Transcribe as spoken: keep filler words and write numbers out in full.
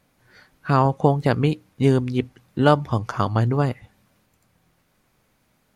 เราคงจะไม่ลืมหยิบร่มของเขามาด้วย